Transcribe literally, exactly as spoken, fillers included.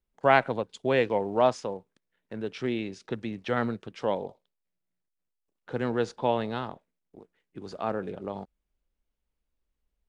crack of a twig or rustle in the trees could be German patrol. Couldn't risk calling out. He was utterly alone.